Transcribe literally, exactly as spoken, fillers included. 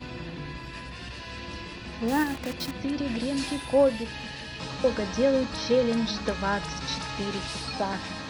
Лата, четыре гренки Кобик. Кога делают челлендж двадцать четыре часа.